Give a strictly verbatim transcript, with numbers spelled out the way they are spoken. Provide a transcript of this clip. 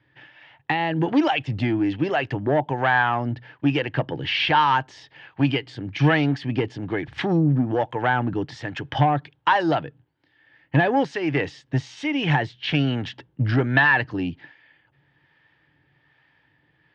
And what we like to do is we like to walk around, we get a couple of shots, we get some drinks, we get some great food, we walk around, we go to Central Park. I love it. And I will say this, the city has changed dramatically